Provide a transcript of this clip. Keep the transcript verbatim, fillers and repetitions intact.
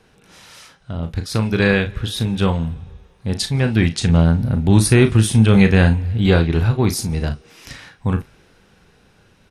어, 백성들의 불순종의 측면도 있지만 모세의 불순종에 대한 이야기를 하고 있습니다. 오늘